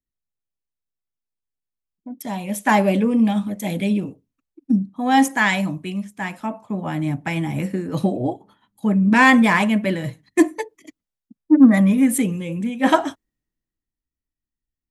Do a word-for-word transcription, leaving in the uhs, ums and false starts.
เข้าใจก็สไตล์วัยรุ่นเนาะเข้าใจได้อยู่อืมเพราะว่าสไตล์ของปิงสไตล์ครอบครัวเนี่ยไปไหนก็คือโอ้โหคนบ้านย้ายกันไปเลยอืมอันนี้คือสิ่งหนึ่งที่ก็